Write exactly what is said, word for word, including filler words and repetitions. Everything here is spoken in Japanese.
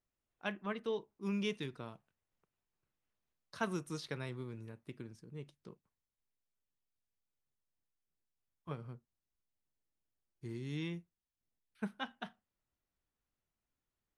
あれ、割と運ゲーというか、数打つしかない部分になってくるんですよね、きっと。はいはい。ええ